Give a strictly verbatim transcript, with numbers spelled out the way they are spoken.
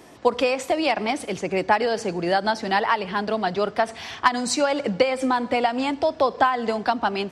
Porque este viernes el secretario de Seguridad Nacional, Alejandro Mayorkas, anunció el desmantelamiento total de un campamento